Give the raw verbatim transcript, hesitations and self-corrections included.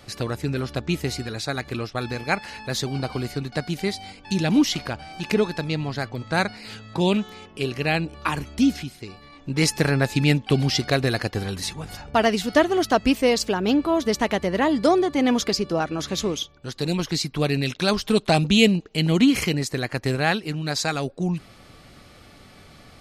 restauración de los tapices y de la sala que los va a albergar, la segunda colección de tapices, y la música. Y creo que también vamos a contar con el gran artífice de este renacimiento musical de la Catedral de Sigüenza. Para disfrutar de los tapices flamencos de esta catedral, ¿dónde tenemos que situarnos, Jesús? Nos tenemos que situar en el claustro, también en orígenes de la catedral, en una sala oculta